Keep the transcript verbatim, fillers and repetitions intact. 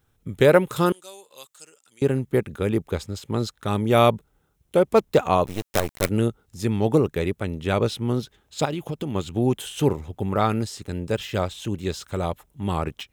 بیرم خان گوٚو ٲخٕر امیرن پٮ۪ٹھ غٲلب گژھنَس منٛز کامیاب، تۄپتہٕ تہِ آو یہِ طے کرنہٕ زِ مغل کَرِ پنجابس منٛز ساروِی کھۄتہٕ مضبوٗط سُر حکمران سکندر شاہ سوری یَس خٕلاف مارچ۔